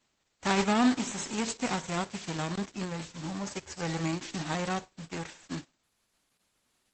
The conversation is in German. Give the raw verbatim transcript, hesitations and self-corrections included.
Taiwan ist das erste asiatische Land, in welchem homosexuelle Menschen heiraten dürfen.